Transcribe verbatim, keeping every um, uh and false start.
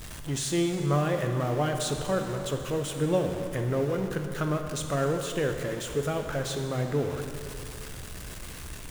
You see, my and my wife's apartments are close below, and no one could come up the spiral staircase without passing my door.